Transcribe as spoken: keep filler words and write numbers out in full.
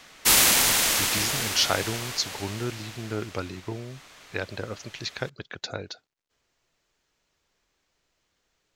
Die diesen Entscheidungen zugrunde liegende Überlegungen werden der Öffentlichkeit mitgeteilt.